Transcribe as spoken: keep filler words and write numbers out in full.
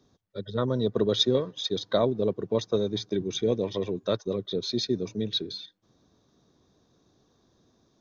Examen i aprovació, si escau, de la proposta de distribució dels resultats de l'exercici dos mil sis.